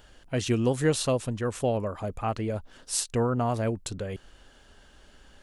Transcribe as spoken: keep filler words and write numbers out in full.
As you love yourself and your father, Hypatia, stir not out today.